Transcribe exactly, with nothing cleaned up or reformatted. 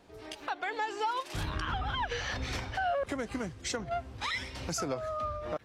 I burned myself. Come here, come here. Show me. Let's have a look.